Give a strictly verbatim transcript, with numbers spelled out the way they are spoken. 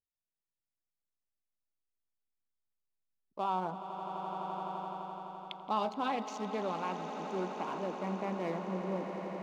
哇哇，我超爱吃这种辣子鸡，就是炸的干干的，然后热的。